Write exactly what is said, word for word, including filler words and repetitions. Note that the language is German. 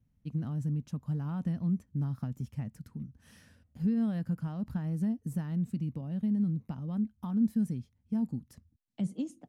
also mit Schokolade und Nachhaltigkeit zu tun. Höhere Kakaopreise seien für die Bäuerinnen und Bauern an und für sich ja gut. Es ist